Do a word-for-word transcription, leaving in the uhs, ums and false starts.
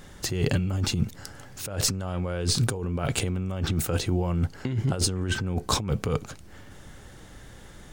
in nineteen thirty-nine, whereas Golden Bat came in nineteen thirty-one mm-hmm. as an original comic book.